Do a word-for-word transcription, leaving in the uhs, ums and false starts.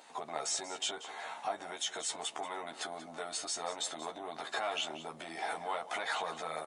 kod nas. Inače, ajde već kad smo spomenuli tu devetsto sedamnaestu godinu, da kažem da bi moja prehlada